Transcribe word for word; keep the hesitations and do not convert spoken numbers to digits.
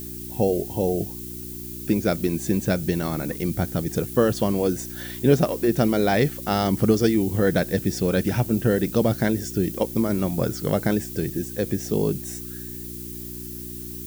how how things have been since I've been on and the impact of it. So the first one was, you know, it's an update on my life. Um, for those of you who heard that episode, if you haven't heard it, go back and listen to it. Up the man numbers, go back and listen to it. It's episodes